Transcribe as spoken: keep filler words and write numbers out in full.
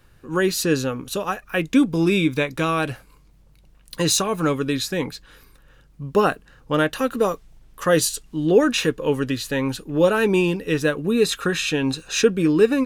racism. So I, I do believe that God is sovereign over these things. But when I talk about Christ's lordship over these things, what I mean is that we as Christians should be living